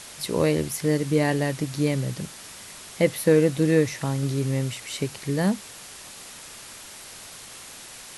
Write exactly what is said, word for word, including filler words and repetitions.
Hiç o elbiseleri bir yerlerde giyemedim. Hepsi öyle duruyor şu an giyilmemiş bir şekilde.